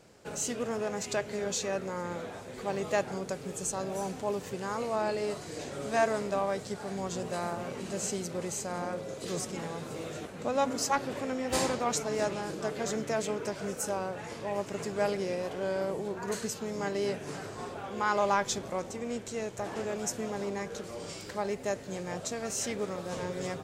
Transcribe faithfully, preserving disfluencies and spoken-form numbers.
Sigurno da nas čeka još jedna kvalitetna utakmica sad u ovom polufinalu, ali verujem da ova ekipa može da, da se izbori sa Ruskinima. Pa dobro, svakako nam je dobro došla jedna, da kažem, teža utakmica ova protiv Belgije, jer u grupi smo imali malo lakše protivnike, tako da nismo imali neke kvalitetnije mečeve. Sigurno da nam je